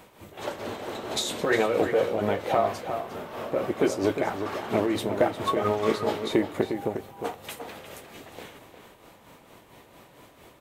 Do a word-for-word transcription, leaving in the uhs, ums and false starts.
spring a little bit when they're cut, but because there's a gap, a reasonable gap between them all, it's not too critical.